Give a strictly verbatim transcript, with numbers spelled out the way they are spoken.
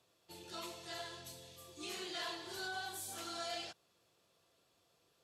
công